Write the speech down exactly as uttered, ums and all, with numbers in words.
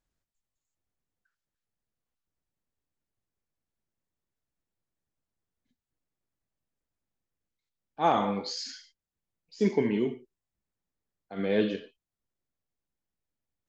Ah, uns cinco mil, a média.